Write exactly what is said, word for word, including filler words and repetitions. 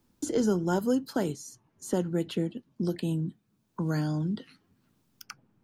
"This is a lovely place," said Richard, looking round.